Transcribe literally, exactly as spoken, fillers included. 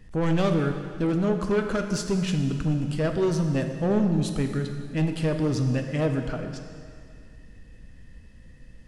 For another, there was no clear-cut distinction between the capitalism that owned newspapers and the capitalism that advertised.